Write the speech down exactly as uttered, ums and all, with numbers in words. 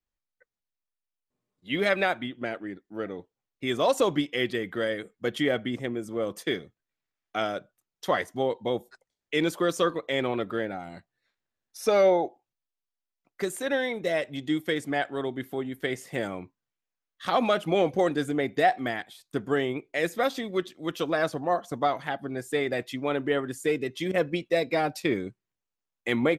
You have not beat Matt Riddle. He has also beat A J Gray, but you have beat him as well too, uh, twice, both both in the square circle and on a gridiron. So, considering that you do face Matt Riddle before you face him, how much more important does it make that match to bring, especially with, with your last remarks about having to say that you want to be able to say that you have beat that guy too, and make